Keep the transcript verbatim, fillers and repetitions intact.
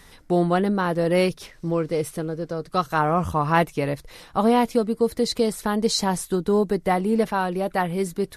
به عنوان مدارک مورد استناد دادگاه قرار خواهد گرفت. آقای عطیابی گفتش که اسفند شصت و دو به دلیل فعالیت در حزب